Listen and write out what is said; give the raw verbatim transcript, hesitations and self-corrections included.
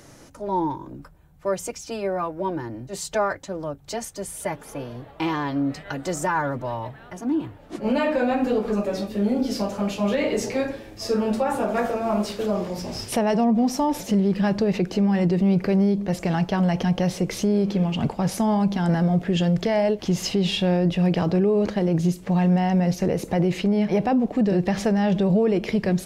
long for a sixty-year-old woman to start to look just as sexy and uh, desirable as a man. On a quand même des représentations féminines qui sont en train de changer. Est-ce que, selon toi, ça va quand même un petit peu dans le bon sens? Ça va dans le bon sens. Sylvie Gratton, effectivement, elle est devenue iconique parce qu'elle incarne la quinca sexy, qui mange un croissant, qui a un amant plus jeune qu'elle, qui se fiche du regard de l'autre, elle existe pour elle-même, elle se laisse pas définir. Il n'y a pas beaucoup de personnages, de rôles écrits comme ça